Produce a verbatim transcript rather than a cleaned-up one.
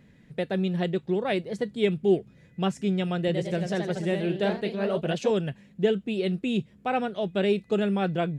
Petamin hydrochloride este tiempo. Masking nyaman de descansar el presidente Duterte con la operación del P N P para man-operate con el mga drug